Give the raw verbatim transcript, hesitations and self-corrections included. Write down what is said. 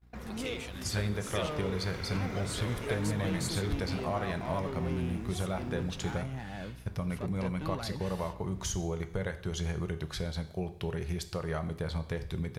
Se integraatio oli se, se, niin se yhteen meneminen, se yhteisen arjen alkaminen, niin kyllä se lähtee musta sitä, että on niin kuin mieluummin kaksi korvaa kuin yksi suu, eli perehtyy siihen yritykseen, sen kulttuuriin, historiaan, miten se on tehty, miten